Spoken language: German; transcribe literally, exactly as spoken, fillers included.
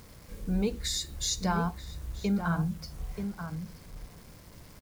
Miksch starb im Amt.